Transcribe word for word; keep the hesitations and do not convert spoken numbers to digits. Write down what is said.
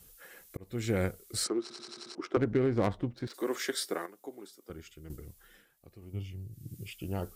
Protože už tady byli zástupci skoro všech stran, komunista tady ještě nebyl. A to vydržím ještě nějak